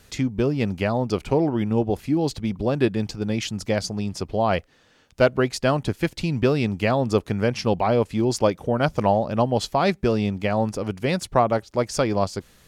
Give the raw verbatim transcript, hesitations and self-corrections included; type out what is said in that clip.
two billion gallons of total renewable fuels to be blended into the nation's gasoline supply. That breaks down to fifteen billion gallons of conventional biofuels like corn ethanol and almost five billion gallons of advanced products like cellulosic.